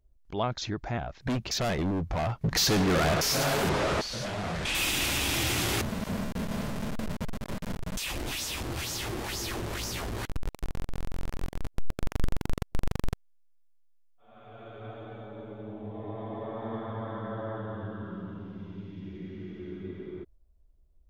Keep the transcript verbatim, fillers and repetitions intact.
Blocks your path. Bixayupa. Xiliras.